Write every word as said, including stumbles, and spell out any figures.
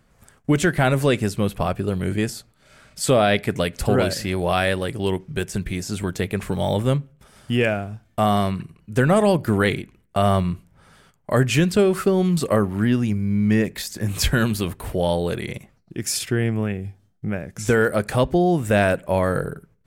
which are kind of like his most popular movies. So I could like totally right. see why like little bits and pieces were taken from all of them. Yeah. Um, they're not all great. Um, Argento films are really mixed in terms of quality. Extremely mixed. There are a couple that are